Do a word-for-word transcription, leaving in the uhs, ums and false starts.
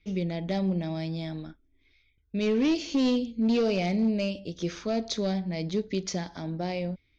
binadamu na wanyama. Mirihi ndiyo ya nne ikifuatwa na Jupiter ambayo